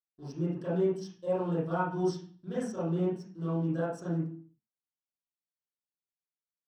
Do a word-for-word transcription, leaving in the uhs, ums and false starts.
Os medicamentos eram levados mensalmente na unidade sanitária.